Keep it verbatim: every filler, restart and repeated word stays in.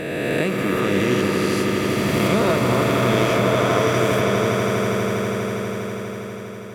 Thank you for your